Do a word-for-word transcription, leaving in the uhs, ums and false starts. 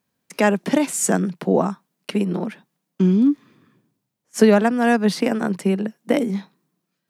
pressen på kvinnor. Mm. Så jag lämnar över scenen till dig.